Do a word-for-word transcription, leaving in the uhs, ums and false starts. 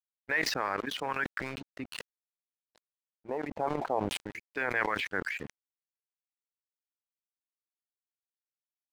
Neyse abi, sonraki gün gittik. Ne vitamin kalmış vücutta ne başka bir şey.